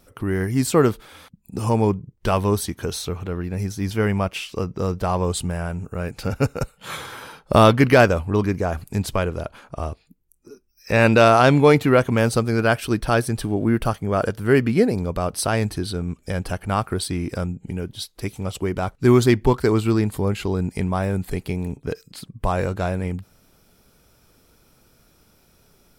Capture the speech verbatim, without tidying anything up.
career. He's sort of the Homo Davosicus or whatever. You know, he's he's very much a, a Davos man, right? uh, good guy though, real good guy. In spite of that, uh, and uh, I'm going to recommend something that actually ties into what we were talking about at the very beginning about scientism and technocracy. Um, you know, just taking us way back. There was a book that was really influential in in my own thinking that's by a guy named